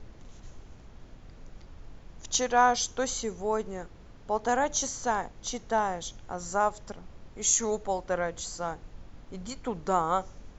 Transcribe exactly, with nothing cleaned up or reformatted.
вчера что сегодня полтора часа читаешь а завтра еще полтора часа иди туда